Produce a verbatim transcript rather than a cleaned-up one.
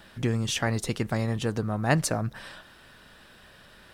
doing is trying to take advantage of the momentum.